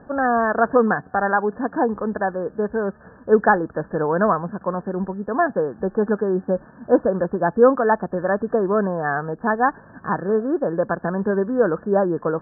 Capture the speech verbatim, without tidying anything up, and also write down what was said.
Una razón más para la buchaca en contra de, de esos eucaliptos, pero bueno, vamos a conocer un poquito más de, de qué es lo que dice esta investigación con la catedrática Ivone Amechaga Arregui del Departamento de Biología y Ecología